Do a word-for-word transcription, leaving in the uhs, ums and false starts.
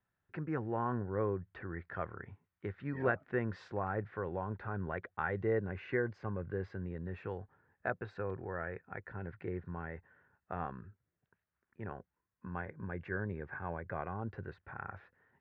it can be a long road to recovery. If you yeah. let things slide for a long time like I did, and I shared some of this in the initial episode where I, I kind of gave my, um, you know, my my journey of how I got onto this path